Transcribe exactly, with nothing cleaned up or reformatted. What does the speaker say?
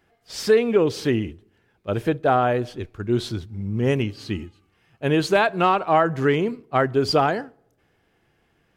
Single seed. But if it dies, it produces many seeds. And is that not our dream, our desire?